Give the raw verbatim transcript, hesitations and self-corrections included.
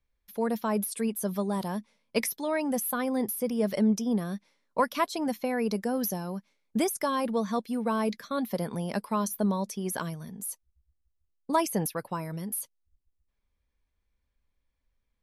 fortified streets of Valletta, exploring the silent city of Mdina, or catching the ferry to Gozo, this guide will help you ride confidently across the Maltese Islands. License requirements.